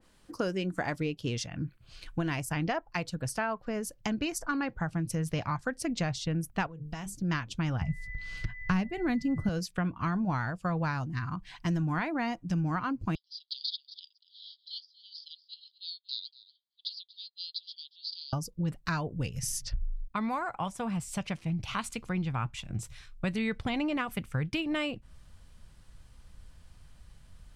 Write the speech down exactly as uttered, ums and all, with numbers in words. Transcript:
clothing for every occasion. When I signed up, I took a style quiz, and based on my preferences, they offered suggestions that would best match my life. I've been renting clothes from Armoire for a while now, and the more I rent, the more on point without waste. Armoire also has such a fantastic range of options. Whether you're planning an outfit for a date night